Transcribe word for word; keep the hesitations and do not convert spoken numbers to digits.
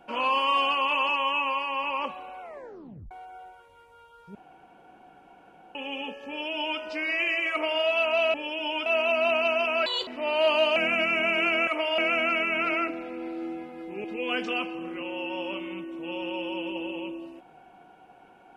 Tu hai già pronto